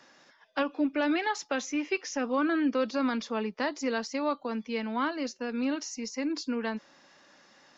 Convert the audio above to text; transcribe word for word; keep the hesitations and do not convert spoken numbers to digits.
El complement específic s'abona en dotze mensualitats i la seua quantia anual és de mil sis-cents noranta euros.